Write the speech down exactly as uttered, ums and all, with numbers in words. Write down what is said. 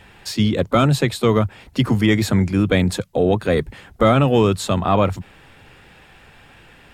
sige, at børnesexdukker, de kunne virke som en glidebane til overgreb. Børnerådet, som arbejder for